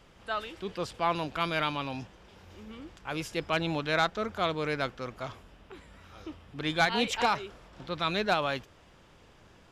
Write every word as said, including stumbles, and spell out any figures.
Dali. Tuto s pánom kameramanom. Uh-huh. A vy ste pani moderátorka alebo redaktorka? Brigádnička? Aj, aj. To tam nedávajte.